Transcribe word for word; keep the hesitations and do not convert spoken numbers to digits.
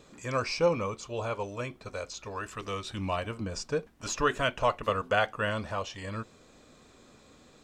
In our show notes, we'll have a link to that story for those who might have missed it. The story kind of talked about her background, how she entered